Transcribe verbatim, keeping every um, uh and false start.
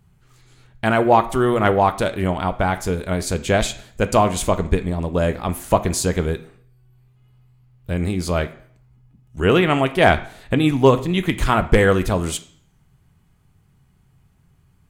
And I walked through and I walked out, you know, out back to, and I said, Jesh, that dog just fucking bit me on the leg. I'm fucking sick of it. And he's like, really? And I'm like, yeah. And he looked, and you could kind of barely tell there's